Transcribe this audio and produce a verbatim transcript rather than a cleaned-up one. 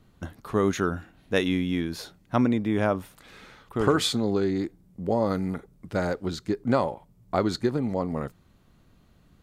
Crozier that you use? How many do you have? Crozier? Personally, one that was, gi- no, I was given one when I